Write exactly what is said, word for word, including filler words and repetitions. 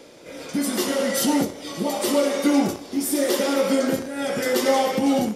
This is very true. Watch what it do. He said Donovan McNabb and y'all boo.